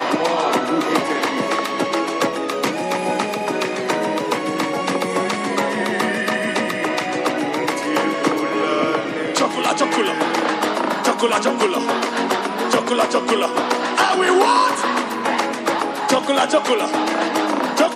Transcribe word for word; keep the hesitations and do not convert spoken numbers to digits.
Chocolate, chocolate, chocolate, chocolate, chocolate. Are we what? Chocolate, chocolate.